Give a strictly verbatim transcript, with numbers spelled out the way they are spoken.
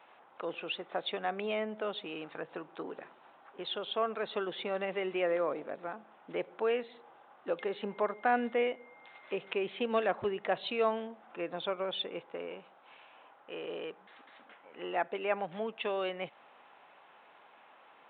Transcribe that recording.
con sus estacionamientos y infraestructura. Esas son resoluciones del día de hoy, ¿verdad? Después, lo que es importante es que hicimos la adjudicación, que nosotros este, eh, la peleamos mucho en este